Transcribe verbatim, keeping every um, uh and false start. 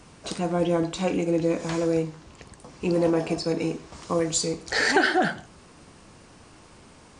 To tell Roger I'm totally going to do it for Halloween, even though my kids won't eat orange soup.